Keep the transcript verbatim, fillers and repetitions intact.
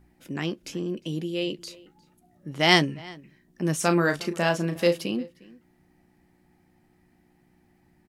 nineteen eighty-eight. Then, in the summer of two thousand fifteen,